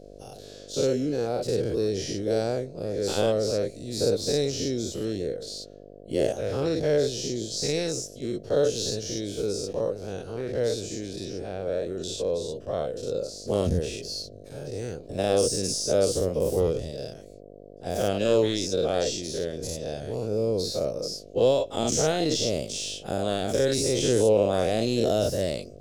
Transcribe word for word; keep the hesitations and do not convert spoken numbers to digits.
So you're not typically a shoe guy? Like, as far as, like, you said, same shoes for years. Yeah. Like, how many pairs of shoes, sans you purchasing shoes for this apartment, man, how many pairs of shoes did you have at your disposal prior to this? One pair of shoes. God damn. And that was since, that was from before the pandemic. I found no reason to buy shoes during the pandemic. One of those fellas. Well, I'm trying to change. I'm thirty-six years old, and I need a thing.